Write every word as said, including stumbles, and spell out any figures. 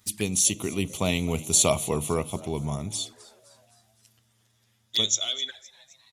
he's been secretly playing with the software for a couple of months. Yes, I mean,